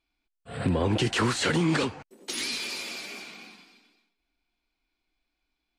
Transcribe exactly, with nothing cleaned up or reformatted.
万華鏡車輪眼。